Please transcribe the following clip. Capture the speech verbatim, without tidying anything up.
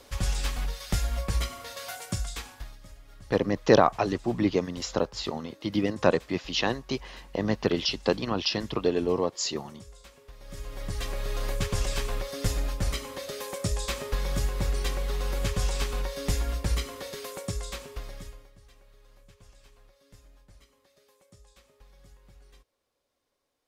Permetterà alle pubbliche amministrazioni di diventare più efficienti e mettere il cittadino al centro delle loro azioni.